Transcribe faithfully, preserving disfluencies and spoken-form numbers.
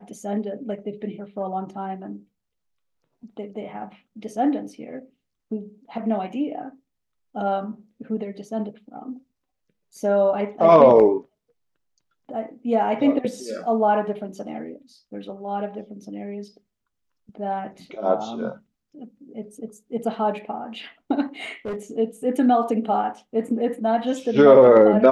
descendant, like they've been here for a long time and they, they have descendants here who have no idea um, who they're descended from. So I, I oh. think, I, yeah, I think there's yeah. a lot of different scenarios. There's a lot of different scenarios that gotcha. um, it's it's it's a hodgepodge. it's it's it's a melting pot. It's it's not just a sure. No,